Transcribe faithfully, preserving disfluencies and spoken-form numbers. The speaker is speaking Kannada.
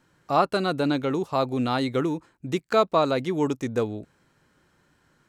ಆತನ ದನಗಳು ಹಾಗೂ ನಾಯಿಗಳು ದಿಕ್ಕಾಪಾಲಾಗಿ ಓಡುತ್ತಿದ್ದವು.